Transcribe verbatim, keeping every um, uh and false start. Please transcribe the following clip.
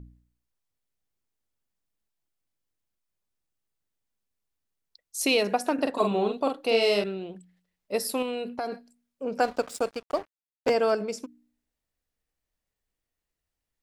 Sí, es bastante común porque mm, es un, tan- un tanto exótico, pero al mismo